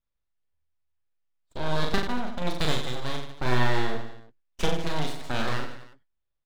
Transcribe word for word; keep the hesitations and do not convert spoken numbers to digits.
So I think